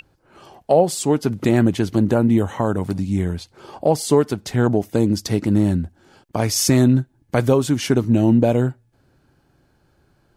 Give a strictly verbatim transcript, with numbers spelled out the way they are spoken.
All sorts of damage has been done to your heart over the years. All sorts of terrible things taken in. By sin, by those who should have known better.